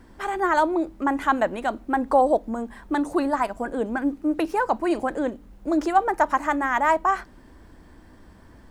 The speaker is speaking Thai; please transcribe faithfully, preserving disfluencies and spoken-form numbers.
พัฒนาแล้วมึงมันทำแบบนี้กับมันโกหกมึงมันคุยไลน์กับคนอื่นมันไปเที่ยวกับผู้หญิงคนอื่นมึงคิดว่ามันจะพัฒนาได้ปะ